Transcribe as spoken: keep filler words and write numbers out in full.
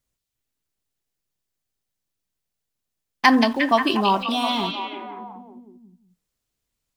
Ăn nó cũng có vị ngọt nha.